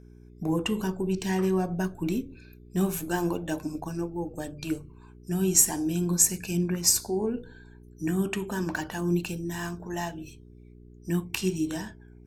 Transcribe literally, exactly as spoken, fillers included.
Bw'otuuka ku bitaale wa Bakuli n'ovuga ng'odda ku mukono gwo ogwa ddyo n'oyisa Mengo Secondary School n'otuuka mu katawuni k'e Nankulabye n'okkirira